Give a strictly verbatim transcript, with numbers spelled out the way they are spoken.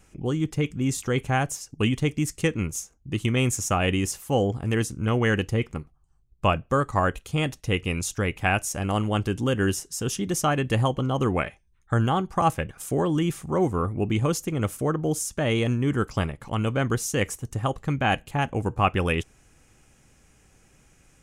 Will you take these stray cats? Will you take these kittens? The Humane Society is full, and there's nowhere to take them. But Burkhardt can't take in stray cats and unwanted litters, so she decided to help another way. Her nonprofit, Four Leaf Rover, will be hosting an affordable spay and neuter clinic on November sixth to help combat cat overpopulation.